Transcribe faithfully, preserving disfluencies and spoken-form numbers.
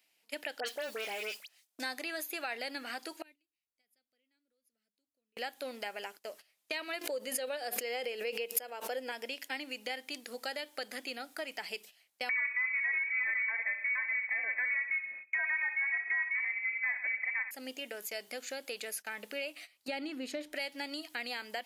मोठे प्रकल्प उभे राहिलेत. नागरी वस्ती वाढल्यानं वाहतूक वाढली. त्याचा परिणाम रोज वाहतूक कोंडीला तोंड द्यावं लागतं. त्यामुळे पोदीजवळ असलेल्या रेल्वे गेटचा वापर नागरिक आणि विद्यार्थी धोकादायक पद्धतीनं करीत आहेत. समिती डोचे अध्यक्ष तेजस कांडपिळे यांनी विशेष प्रयत्नांनी आणि आमदार